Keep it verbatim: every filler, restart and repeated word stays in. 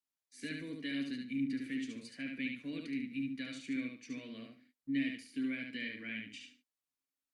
Several thousand individuals have been caught in industrial trawler nets throughout their range.